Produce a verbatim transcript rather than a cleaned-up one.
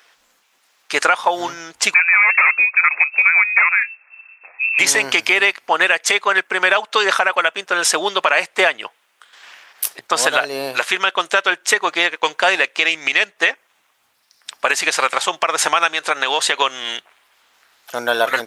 que trajo a un chico. Dicen que quiere poner a Checo en el primer auto y dejar a Colapinto en el segundo para este año. Entonces la, la firma del contrato del Checo que con Cadillac, que era inminente, parece que se retrasó un par de semanas mientras negocia con, con el argentino,